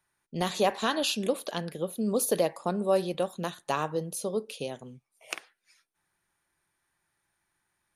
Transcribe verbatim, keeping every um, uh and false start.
Nach japanischen Luftangriffen musste der Konvoi jedoch nach Darwin zurückkehren.